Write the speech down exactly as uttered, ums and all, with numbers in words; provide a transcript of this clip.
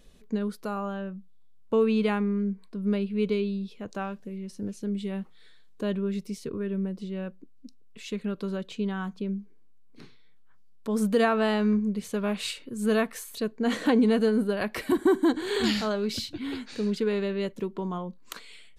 neustále povídám to v mých videích a tak, takže si myslím, že to je důležité si uvědomit, že všechno to začíná tím pozdravem, když se váš zrak střetne, ani ne ten zrak, ale už to může být ve větru pomalu.